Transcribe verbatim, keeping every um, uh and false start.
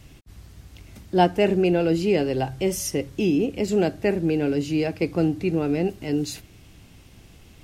La terminologia de la S I és una terminologia que contínuament ens